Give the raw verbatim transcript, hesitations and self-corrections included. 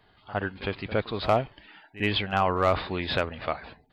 one hundred fifty pixels high. These are now roughly seventy-five.